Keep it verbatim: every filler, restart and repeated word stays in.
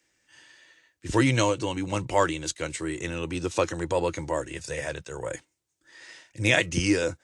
Before you know it, there'll be one party in this country, and it'll be the fucking Republican Party if they had it their way. And the idea